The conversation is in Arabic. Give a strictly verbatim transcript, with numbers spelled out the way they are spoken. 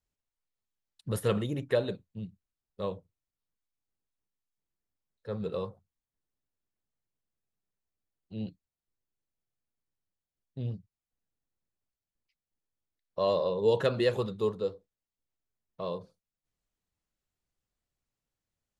بس لما نيجي نتكلم. مم. اه. كمل اه. مم. مم. اه اه، هو كان بياخد الدور ده. اه.